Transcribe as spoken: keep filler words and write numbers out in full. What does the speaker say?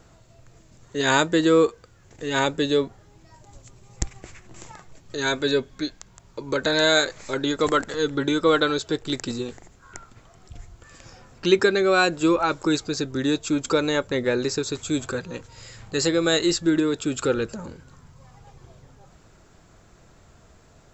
यहाँ पे जो यहाँ पे जो यहाँ पे जो बटन है ऑडियो का बटन, वीडियो का बटन, उस पर क्लिक कीजिए। क्लिक करने के बाद जो आपको इसमें से वीडियो चूज करना है अपने गैलरी से उसे चूज कर लें। जैसे कि मैं इस वीडियो को चूज कर लेता हूँ।